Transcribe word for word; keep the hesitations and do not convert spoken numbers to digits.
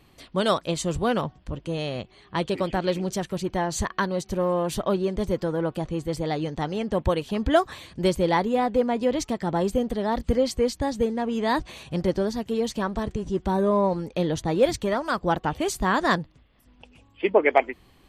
Bueno, eso es bueno, porque hay que contarles muchas cositas a nuestros oyentes de todo lo que hacéis desde el Ayuntamiento. Por ejemplo, desde el área de mayores, que acabáis de entregar tres cestas de Navidad entre todos aquellos que han participado en los talleres. Queda una cuarta cesta, Adán. Sí, porque participamos